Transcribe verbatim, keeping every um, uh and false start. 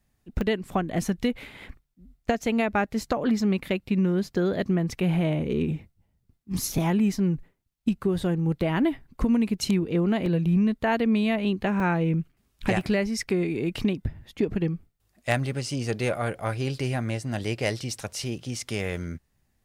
på den front. Altså det, der tænker jeg bare, at det står ligesom ikke rigtig noget sted, at man skal have øh, særlige sådan, i går så en moderne kommunikative evner eller lignende. Der er det mere en, der har, øh, har ja. de klassiske øh, knep styr på dem. Jamen det er præcis, og, det, og, og hele det her med sådan at lægge alle de strategiske... Øh,